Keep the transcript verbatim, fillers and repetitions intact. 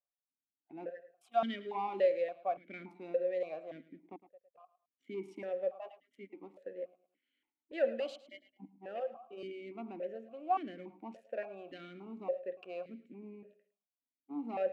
La tradizione vuole che poi il pranzo della domenica sia il Sì, sì, va bene così, ti posso dire. Io invece oggi, vabbè, mi sono svegliata, ero un po' stranita, non lo so perché, mm, non lo so,